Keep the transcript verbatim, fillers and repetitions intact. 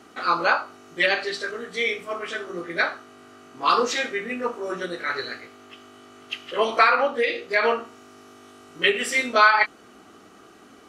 আমরা দেওয়ার চেষ্টা করি, যে ইনফরমেশন গুলো কিনা মানুষের বিভিন্ন প্রয়োজনে কাজে লাগে। এবং তার মধ্যে যেমন মেডিসিন বা